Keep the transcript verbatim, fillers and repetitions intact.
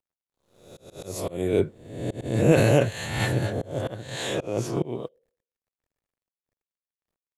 That's funny that. That's cool.